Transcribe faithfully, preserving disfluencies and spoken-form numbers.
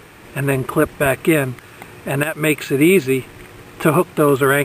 and then clip back in, and that makes it easy to hook those or